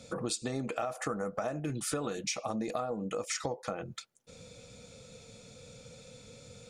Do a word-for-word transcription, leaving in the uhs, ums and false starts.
It was named after an abandoned village on the island of Schokland.